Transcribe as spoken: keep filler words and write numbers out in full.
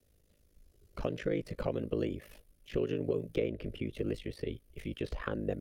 Contrary to common belief, children won't gain computer literacy if you just hand them